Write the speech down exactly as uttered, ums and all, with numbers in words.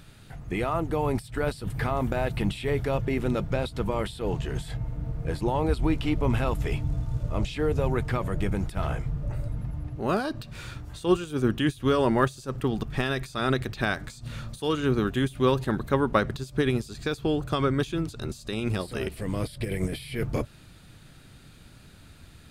The ongoing stress of combat can shake up even the best of our soldiers. As long as we keep them healthy, I'm sure they'll recover given time. What? Soldiers with reduced will are more susceptible to panic psionic attacks. Soldiers with reduced will can recover by participating in successful combat missions and staying healthy. Aside from us getting this ship up